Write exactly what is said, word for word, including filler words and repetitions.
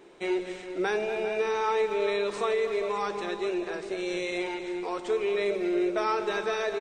مناع للخير معتد أثيم عتل بعد ذلك